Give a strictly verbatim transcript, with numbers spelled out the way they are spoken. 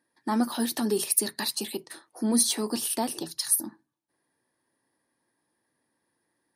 Намайг хоёр том дэлгэцээр гарч ирэхэд хүмүүс шуугилтаад л явчихсан.